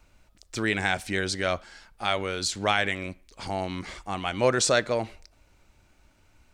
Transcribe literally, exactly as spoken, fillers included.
three and a half years ago. I was riding home on my motorcycle.